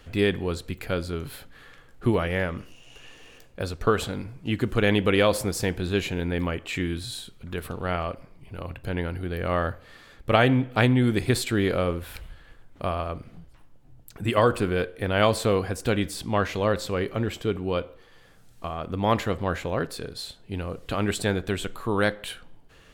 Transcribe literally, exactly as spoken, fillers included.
did was because of who I am as a person. You could put anybody else in the same position and they might choose a different route, you know, depending on who they are. But I, I knew the history of uh, the art of it, and I also had studied martial arts, so I understood what uh, the mantra of martial arts is, you know, to understand that there's a correct